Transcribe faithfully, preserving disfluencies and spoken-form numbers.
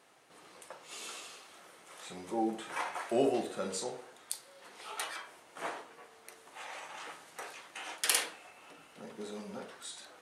some gold oval tinsel. That goes on next.